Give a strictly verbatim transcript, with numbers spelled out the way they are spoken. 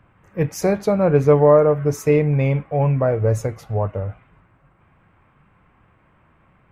It sits on a reservoir of the same name owned by Wessex Water.